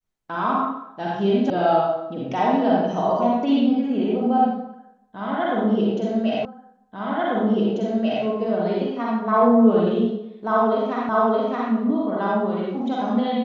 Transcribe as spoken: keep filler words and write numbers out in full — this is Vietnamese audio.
Đó là khiến cho những cái như là thở van tim hay cái gì đấy vân vân, đó rất là nguy hiểm cho mẹ, đó rất là nguy hiểm cho mẹ. Tôi kêu là lấy cái khăn lau người đi, lau lấy khăn lau lấy khăn nước rồi lau người đấy, không cho tắm lên.